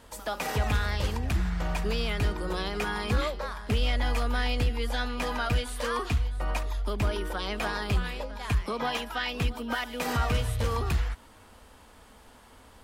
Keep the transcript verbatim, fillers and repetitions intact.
Stop your mind. Me I no go my mind. Me I no go mind if you sambo my waist too. Oh boy you fine fine. Oh boy you fine, you could bad do my waist too.